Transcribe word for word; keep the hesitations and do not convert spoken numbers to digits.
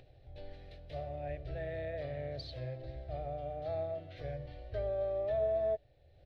My blessed unction from